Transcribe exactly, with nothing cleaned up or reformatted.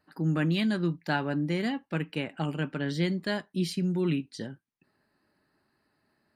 convenient adoptar bandera perquè el representa i simbolitza.